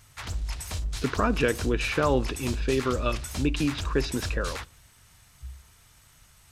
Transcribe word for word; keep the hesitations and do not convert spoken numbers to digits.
The project was shelved in favor of Mickey's Christmas Carol.